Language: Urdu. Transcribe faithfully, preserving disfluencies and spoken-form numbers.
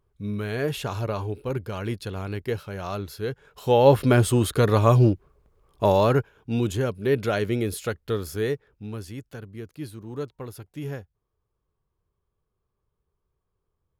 میں شاہراہوں پر گاڑی چلانے کے خیال سے خوف محسوس کر رہا ہوں، اور مجھے اپنے ڈرائیونگ انسٹرکٹر سے مزید تربیت کی ضرورت پڑ سکتی ہے۔